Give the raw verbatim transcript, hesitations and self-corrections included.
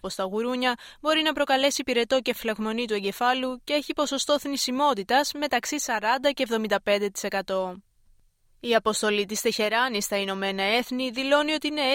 πως στα γουρούνια μπορεί να προκαλέσει πυρετό και φλεγμονή του εγκεφάλου και έχει ποσοστό θνησιμότητας μεταξύ σαράντα και εβδομήντα πέντε τοις εκατό. Η αποστολή της Τεχεράνης στα Ηνωμένα Έθνη δηλώνει ότι είναι